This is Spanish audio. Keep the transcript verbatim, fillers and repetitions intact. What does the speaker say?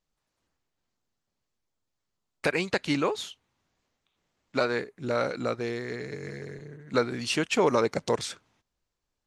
¿treinta kilos? ¿La de, la, la de, la de dieciocho o la de catorce?